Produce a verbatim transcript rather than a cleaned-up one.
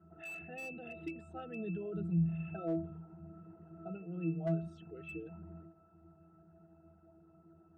And I think slamming the door doesn't help. I don't really want to squish it.